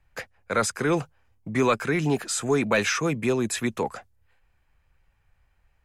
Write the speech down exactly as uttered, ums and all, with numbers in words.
раскрыл белокрыльник свой большой белый цветок.